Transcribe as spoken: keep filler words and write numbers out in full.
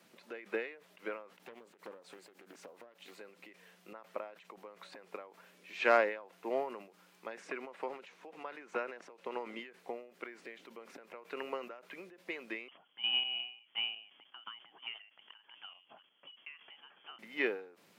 da ideia, tiveram algumas declarações aqui de Salvati, dizendo que, na prática, o Banco Central já é autônomo, mas seria uma forma de formalizar nessa autonomia com o presidente do Banco Central tendo um mandato independente.